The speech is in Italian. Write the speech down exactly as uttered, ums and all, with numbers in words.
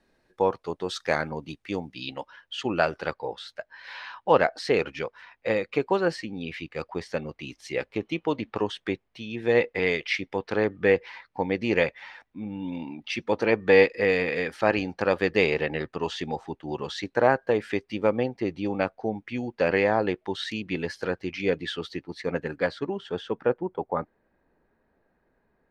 porto toscano di Piombino sull'altra costa. Ora Sergio, ehm, che cosa significa questa notizia? Che tipo di prospettive, ehm, ci potrebbe, come dire, mhmm, ci potrebbe, ehm, far intravedere nel prossimo futuro? Si tratta effettivamente di una compiuta, reale e possibile strategia di sostituzione del gas russo e soprattutto quan